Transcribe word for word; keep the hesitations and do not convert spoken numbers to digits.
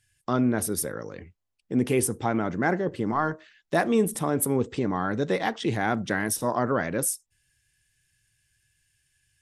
unnecessarily. In the case of polymyalgia rheumatica, or P M R, that means telling someone with P M R that they actually have giant cell arteritis